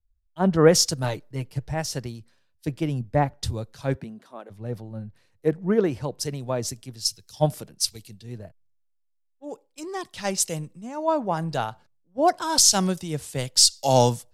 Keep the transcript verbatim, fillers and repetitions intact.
underestimate their capacity for getting back to a coping kind of level. And it really helps any ways that give us the confidence we can do that. Well, in that case then, now I wonder, what are some of the effects of